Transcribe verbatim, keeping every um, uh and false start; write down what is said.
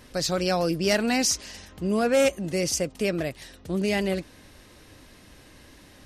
Pues Soria, hoy viernes nueve de septiembre, un día en el